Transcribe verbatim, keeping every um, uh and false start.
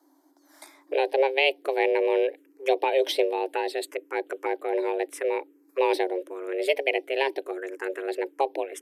No tämä Veikko Vennamon jopa yksinvaltaisesti paikkapaikoin hallitsema maaseudun puolue, niin sitä pidettiin lähtökohdiltaan tällaisena populistisena